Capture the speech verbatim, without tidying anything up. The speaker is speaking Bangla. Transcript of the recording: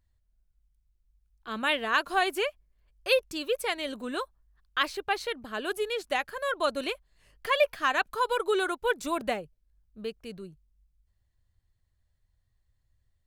আমার রাগ হয় যে এই টিভি চ্যানেলগুলো আশেপাশের ভালো জিনিস দেখানোর বদলে খালি খারাপ খবরগুলোর ওপর জোর দেয়। ব্যক্তি দুই